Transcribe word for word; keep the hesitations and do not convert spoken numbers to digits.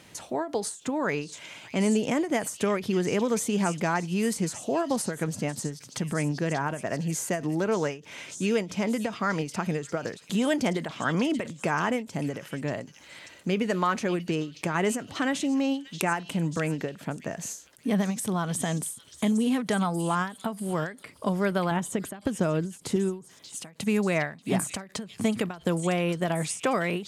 horrible story. And in the end of that story, he was able to see how God used his horrible circumstances to bring good out of it. And he said, literally, you intended to harm me. He's talking to his brothers. You intended to harm me, but God intended it for good. Maybe the mantra would be, God isn't punishing me. God can bring good from this. Yeah, that makes a lot of sense. And we have done a lot of work over the last six episodes to start to be aware yeah. and start to think about the way that our story